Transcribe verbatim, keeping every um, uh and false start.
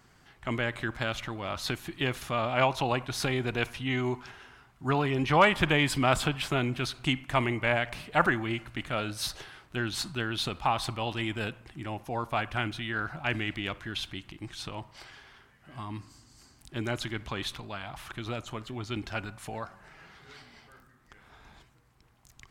Come back here, Pastor Wes. If, if uh, I also like to say that if you really enjoy today's message, then just keep coming back every week, because there's there's a possibility that, you know, four or five times a year I may be up here speaking. So, um, and that's a good place to laugh, because that's what it was intended for.